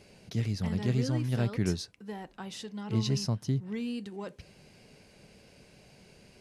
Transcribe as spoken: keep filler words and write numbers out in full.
guérison, la guérison miraculeuse. Et j'ai senti